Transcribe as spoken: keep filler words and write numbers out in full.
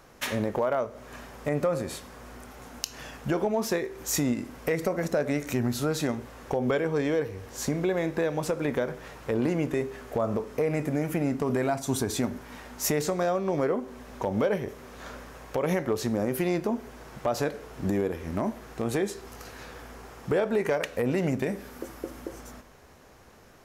n cuadrado. Entonces, yo como sé si esto que está aquí, que es mi sucesión, converge o diverge, simplemente vamos a aplicar el límite cuando n tiende a infinito de la sucesión. Si eso me da un número, converge. Por ejemplo, si me da infinito, va a ser diverge, ¿no? Entonces, voy a aplicar el límite